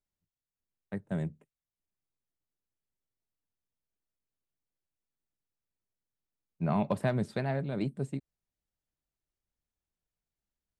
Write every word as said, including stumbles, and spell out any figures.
Exactamente. No, o sea, me suena haberla visto así.